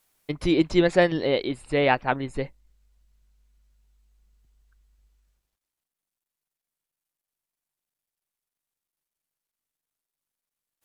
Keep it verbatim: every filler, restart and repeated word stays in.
انتي انتي مثلا آه، ازاي هتعملي ازاي؟